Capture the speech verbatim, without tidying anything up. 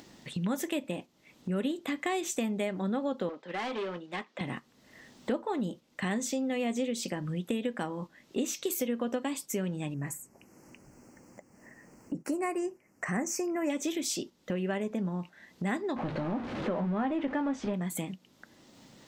紐づけて、より高い視点で物事を捉えるようになったら、どこに関心の矢印が向いているかを意識することが必要になります。いきなり関心の矢印と言われても何のことと思われるかもしれません。